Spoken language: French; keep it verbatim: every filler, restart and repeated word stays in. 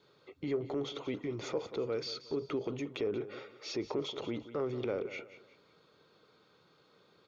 y ont construit une forteresse autour duquel s'est construit un village.